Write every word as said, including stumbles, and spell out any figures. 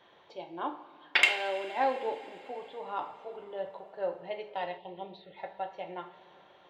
تاعنا. آه ونعاودو نفوتوها فوق الكوكاو بهذه الطريقه، نغمسو الحبه تاعنا